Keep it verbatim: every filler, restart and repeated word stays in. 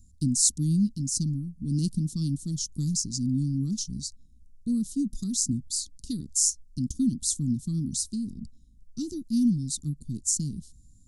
In spring and summer, when they can find fresh grasses and young rushes, or a few parsnips, carrots, and turnips from the farmer's field, other animals are quite safe.